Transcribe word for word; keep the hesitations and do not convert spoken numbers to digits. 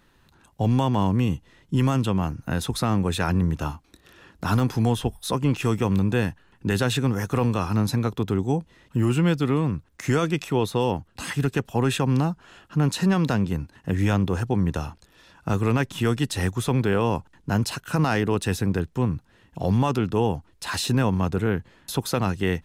엄마 마음이 이만저만 속상한 것이 아닙니다. 나는 부모 속 썩인 기억이 없는데 내 자식은 왜 그런가 하는 생각도 들고, 요즘 애들은 귀하게 키워서 다 이렇게 버릇이 없나 하는 체념 담긴 위안도 해봅니다. 아, 그러나 기억이 재구성되어 난 착한 아이로 재생될 뿐 엄마들도 자신의 엄마들을 속상하게